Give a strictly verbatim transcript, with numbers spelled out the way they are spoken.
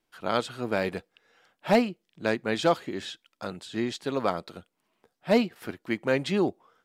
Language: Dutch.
grazige weiden. Hij leidt mij zachtjes aan zeer stille wateren. Hij verkwikt mijn ziel